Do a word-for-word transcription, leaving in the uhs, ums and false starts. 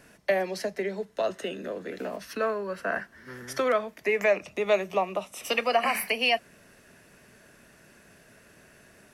Um, och sätter ihop allting och vill ha flow och så här. Mm. Stora hopp, det är, väl, det är väldigt blandat. Så det är både hastighet